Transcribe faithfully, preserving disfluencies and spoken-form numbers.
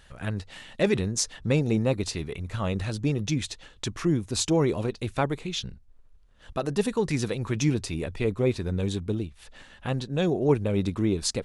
and evidence, mainly negative in kind, has been adduced to prove the story of it a fabrication. But the difficulties of incredulity appear greater than those of belief, and no ordinary degree of skepticism